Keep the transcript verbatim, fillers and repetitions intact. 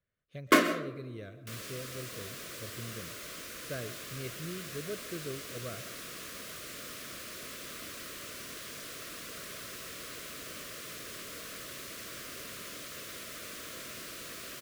हेंथा गेलेगिरिया मोनसे बलखौ हरफिनगोन जाय नेटनि जोबोद गोजौ एबा